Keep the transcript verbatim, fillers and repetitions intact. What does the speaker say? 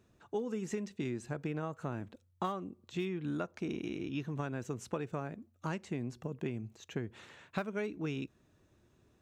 All these interviews have been archived. Aren't you lucky? You can find those on Spotify, iTunes, Podbean. It's true. Have a great week.